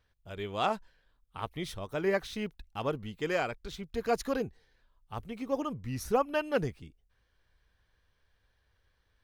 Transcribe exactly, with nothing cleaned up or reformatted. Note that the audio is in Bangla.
আরে বাহ্! আপনি সকালে এক শিফট আবার বিকেলে আরেকটা শিফটে কাজ করেন। আপনি কি কখনো বিশ্রাম নেন না নাকি?